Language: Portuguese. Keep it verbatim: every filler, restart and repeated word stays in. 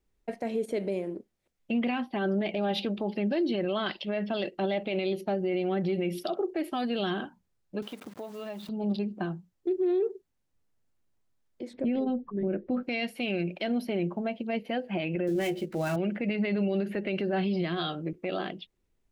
deve estar recebendo. Engraçado, né? Eu acho que o povo tem tanto dinheiro lá que vai valer valer a pena eles fazerem uma Disney só pro pessoal de lá do que pro povo do resto do mundo visitar. Uhum, isso que eu Que penso também. loucura. Porque, assim, eu não sei nem como é que vai ser as regras, né? Tipo, a única Disney do mundo que você tem que usar hijab, sei lá. Tipo.